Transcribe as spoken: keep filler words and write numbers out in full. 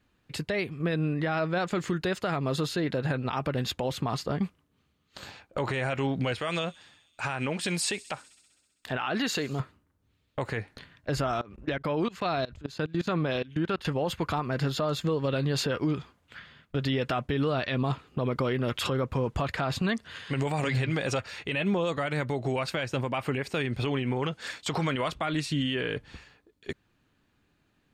til dag, men jeg har i hvert fald fulgt efter ham og så set, at han arbejder i en sportsmaster, ikke? Okay, har du, må jeg spørge om noget? Har han nogensinde set dig? Han har aldrig set mig. Okay. Altså, jeg går ud fra, at hvis han ligesom uh, lytter til vores program, at han så også ved, hvordan jeg ser ud. Fordi at der er billeder af mig, når man går ind og trykker på podcasten, ikke? Men hvorfor har du ikke henvendt? Altså, en anden måde at gøre det her på kunne også være, i stedet for bare at følge efter en person i en måned, så kunne man jo også bare lige sige... Øh,